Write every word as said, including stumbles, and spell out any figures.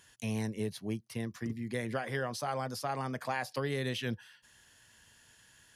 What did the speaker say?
and it's week ten preview games right here on Sideline to Sideline, the Class three edition.